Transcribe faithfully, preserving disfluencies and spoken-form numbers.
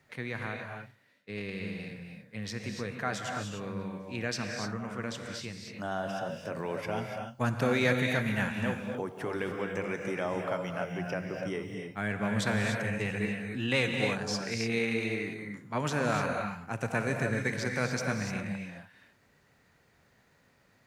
que viajar eh, en ese tipo de casos, cuando ir a San Pablo no fuera suficiente. A Santa Rosa. ¿Cuánto había que caminar? No, ocho leguas de retirado caminando echando pie. A ver, vamos a ver, a entender. Leguas. Eh, vamos a, a tratar de entender de qué se trata esta medida.